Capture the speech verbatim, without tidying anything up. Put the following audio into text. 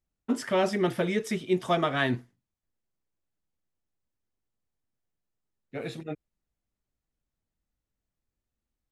quasi, man verliert sich in Träumereien. Ja, ist man,